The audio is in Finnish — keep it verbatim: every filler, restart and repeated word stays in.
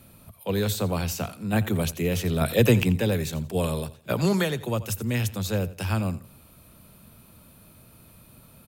oli jossain vaiheessa näkyvästi esillä, etenkin television puolella. Ja mun mielikuva tästä miehestä on se, että hän on